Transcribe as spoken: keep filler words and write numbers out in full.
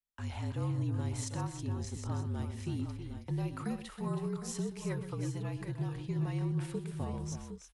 I had only my stockings upon my feet, and I crept forward so carefully that I could not hear my own footfalls.